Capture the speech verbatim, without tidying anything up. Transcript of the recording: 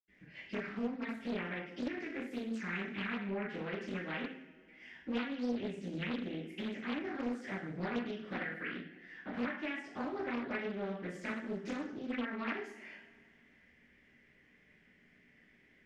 Your home must chaotic and at the same time add more joy to your life? My name is Deanna Gates, and I'm the host of Wanna Be Clutter-Free, a podcast all about letting go of the stuff we don't need in our lives